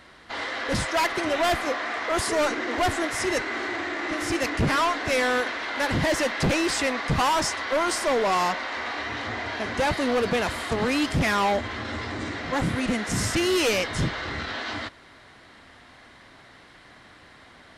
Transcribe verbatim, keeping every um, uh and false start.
Distracting the ref. Ursula, the referee see the, didn't see the count there. That hesitation cost Ursula. That definitely would have been a three count. Referee didn't see it.